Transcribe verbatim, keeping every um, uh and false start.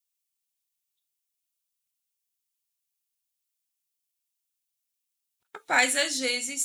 Rapaz, às vezes